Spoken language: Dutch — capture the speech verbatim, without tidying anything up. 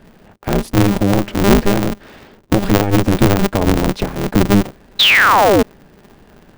uit die je gehoord moet hebben, mocht je daar niet naartoe willen komen, want ja, je kunt niet